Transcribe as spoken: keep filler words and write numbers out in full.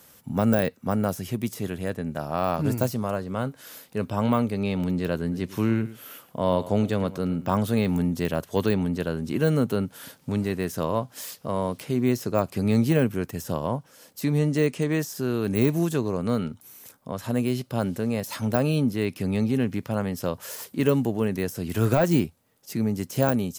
만나 만나서 협의체를 해야 된다. 그래서 음. 다시 말하지만 이런 방망 경영의 문제라든지 불 어, 공정 어떤 방송의 문제라 보도의 문제라든지 이런 어떤 문제에 대해서 어, 케이비에스가 경영진을 비롯해서 지금 현재 케이비에스 내부적으로는 어, 사내 게시판 등에 상당히 이제 경영진을 비판하면서 이런 부분에 대해서 여러 가지 지금 이제 제안이